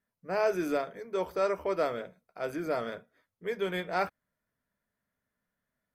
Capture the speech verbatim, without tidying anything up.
نه عزیزم، این دختر خودمه. عزیزمه. میدونین اخ